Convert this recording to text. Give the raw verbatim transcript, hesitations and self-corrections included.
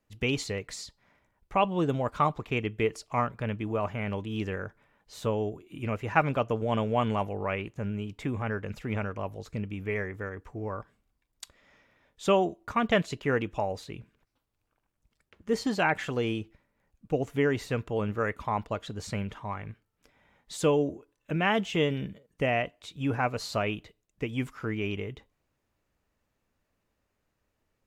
basics, probably the more complicated bits aren't going to be well handled either. So, you know, if you haven't got the one oh one level right, then the two hundred and three hundred level is going to be very, very poor. So, content security policy. This is actually both very simple and very complex at the same time. So, imagine that you have a site that you've created,